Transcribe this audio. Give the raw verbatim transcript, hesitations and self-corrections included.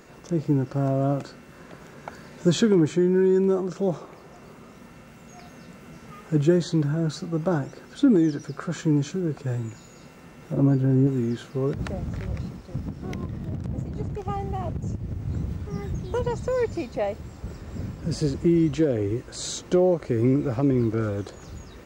Taking the power out to the sugar machinery in that little adjacent house at the back. I presume they use it for crushing the sugar cane. I can't imagine any other use for it. Yeah, see what she's doing. Is it just behind that? Oh, I saw it, E J. This is E J stalking the hummingbird.